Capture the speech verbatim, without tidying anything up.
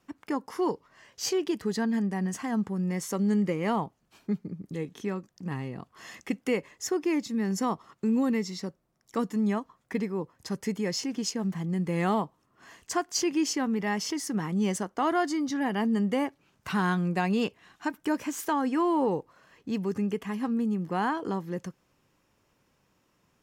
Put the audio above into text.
합격 후 실기 도전한다는 사연 보냈었는데요. 네, 기억나요. 그때 소개해주면서 응원해 주셨거든요. 그리고 저 드디어 실기 시험 봤는데요. 첫 실기 시험이라 실수 많이 해서 떨어진 줄 알았는데 당당히 합격했어요. 이 모든 게 다 현미님과 러브레터